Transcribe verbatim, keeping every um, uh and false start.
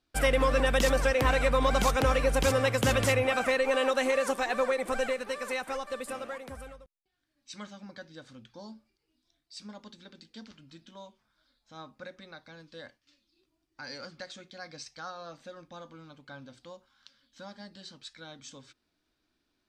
Stating more than ever, demonstrating how to give a motherfucking audience a feeling like it's levitating, never fading. And I know the haters are forever waiting for the day that they can say I fell off, they'll be celebrating cause I know the... Σήμερα θα έχουμε κάτι διαφορετικό. Σήμερα από ό,τι βλέπετε και από τον τίτλο θα πρέπει να κάνετε, εντάξει όχι και αναγκαστικά, αλλά θέλω πάρα πολύ να το κάνετε αυτό. Θέλω να κάνετε subscribe στο